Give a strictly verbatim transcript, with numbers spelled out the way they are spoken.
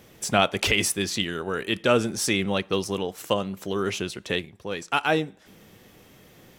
it's not the case this year, where it doesn't seem like those little fun flourishes are taking place. I, I